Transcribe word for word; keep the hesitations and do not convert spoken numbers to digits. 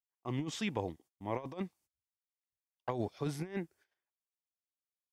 أم يصيبهم مرض أو حزن